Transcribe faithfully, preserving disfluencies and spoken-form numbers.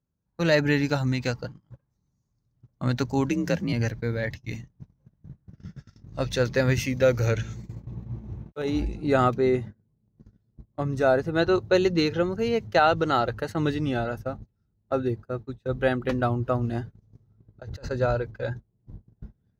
तो लाइब्रेरी का हमें क्या करना, हमें तो कोडिंग करनी है घर पे बैठ के। अब चलते हैं भाई सीधा घर। भाई यहाँ पे हम जा रहे थे, मैं तो पहले देख रहा हूँ कि ये क्या बना रखा है, समझ नहीं आ रहा था। अब देखा कुछ ब्रैम्पटन डाउनटाउन है, अच्छा सजा रखा है।